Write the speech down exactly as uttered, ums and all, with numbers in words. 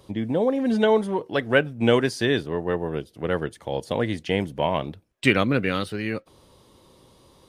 Dude, no one even knows what like Red Notice is or whatever it's, whatever it's called. It's not like he's James Bond. Dude, I'm going to be honest with you.